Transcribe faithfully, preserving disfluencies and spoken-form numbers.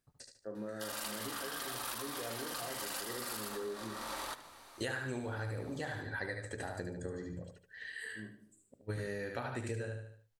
طب ما ما دي حاجات المسلمين بيعملوها عادي غير المتجوزين. يعني وحاجة، ويعني الحاجات بتاعت المتجوزين برضه. مم. وبعد كده